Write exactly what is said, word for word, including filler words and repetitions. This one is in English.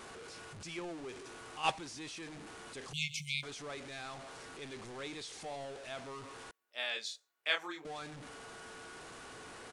deal with opposition to Clay Travis right now in the greatest fall ever, as everyone